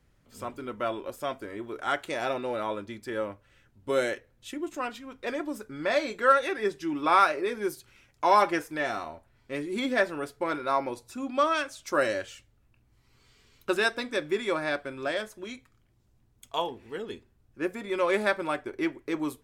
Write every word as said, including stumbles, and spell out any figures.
Something about something. It was. I can't. I don't know it all in detail, but she was trying. She was, and it was May, girl. It is July. It is August now, and he hasn't responded in almost two months. Trash. Because I think that video happened last week. Oh, really? That video, you know, it happened like the it. It was